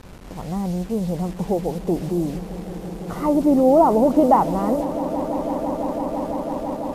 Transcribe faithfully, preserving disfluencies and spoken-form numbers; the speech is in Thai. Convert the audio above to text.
ก่อนหน้านี้พี่เห็นทำตัวปกติดีใครจะไปรู้ล่ะว่าเขาคิดแบบนั้น